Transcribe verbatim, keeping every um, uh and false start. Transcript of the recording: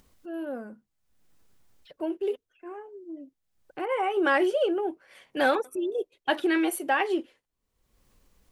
Ah, que complicado. É, imagino. Não, sim. Aqui na minha cidade.